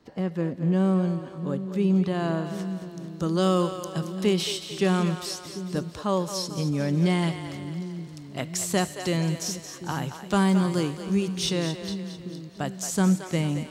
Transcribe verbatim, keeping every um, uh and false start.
ever known or dreamed of. Below a fish jumps, the pulse in your neck. Acceptance, I finally reach it, but something